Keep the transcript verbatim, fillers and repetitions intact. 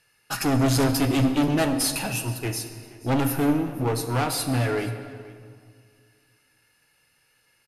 battle resulted in immense casualties, one of whom was Ras Mary.